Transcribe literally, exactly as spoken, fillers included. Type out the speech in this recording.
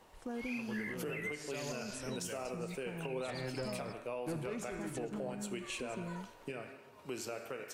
Floating very quickly in the, in the start of the third quarter, and uh, come to goals and got back to four points, which um, you know was uh, credit